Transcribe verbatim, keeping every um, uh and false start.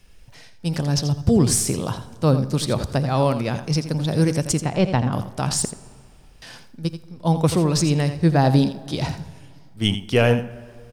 minkälaisella pulssilla toimitusjohtaja on, ja, ja sitten kun sä yrität sitä etänä ottaa se, onko sulla siinä hyvää vinkkiä? Vinkkiä en